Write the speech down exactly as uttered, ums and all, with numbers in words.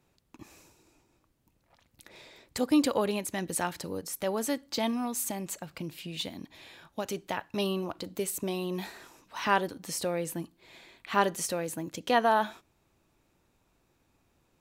Talking to audience members afterwards, there was a general sense of confusion. What did that mean? What did this mean? How did the stories link? How did the stories link together?